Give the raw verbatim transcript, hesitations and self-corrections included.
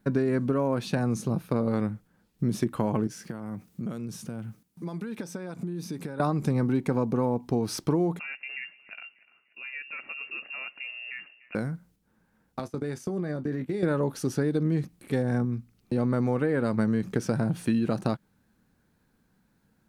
Det är bra känsla för musikaliska mönster. Man brukar säga att musiker antingen brukar vara bra på språk. Alltså det är så när jag dirigerar också, så är det mycket, jag memorerar med mycket så här fyra takt.